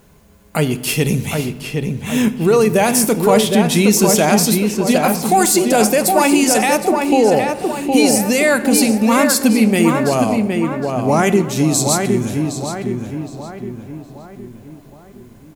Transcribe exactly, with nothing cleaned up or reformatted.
Are you kidding me? Are you kidding me? Really, that's the question really, that's Jesus the question asks Jesus us? Yeah, of course he does. That's why he's at the pool. He's there because he wants to be made well. Why did Jesus do that?